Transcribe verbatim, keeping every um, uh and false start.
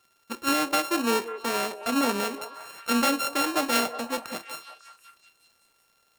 Prepare resolute for a moment and then stand aware of the touch.